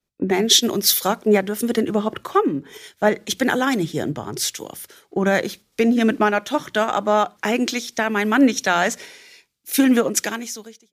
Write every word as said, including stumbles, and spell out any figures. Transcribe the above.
Menschen uns fragten, ja, dürfen wir denn überhaupt kommen? Weil ich bin alleine hier in Barnstorf. Oder ich bin hier mit meiner Tochter, aber eigentlich, da mein Mann nicht da ist, fühlen wir uns gar nicht so richtig.